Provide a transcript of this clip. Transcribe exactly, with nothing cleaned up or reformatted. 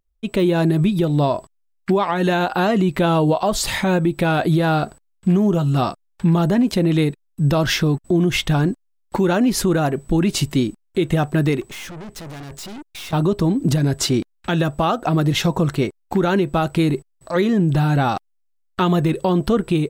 या नबी अल्लाह व अला आलिका व আসহাবিকা या নূর আল্লাহ। মাদানী চ্যানেলের দর্শক অনুষ্ঠান কুরআনী সূরার পরিচিতি, এতে আপনাদের শুভেচ্ছা জানাচ্ছি, স্বাগতম জানাচ্ছি। আল্লাহ পাক আমাদের সকলকে কুরআনে পাকের ইলম দ্বারা আমাদের অন্তরকে